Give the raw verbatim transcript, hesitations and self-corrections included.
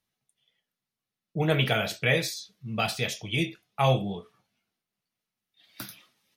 Una mica després, va ser escollit àugur.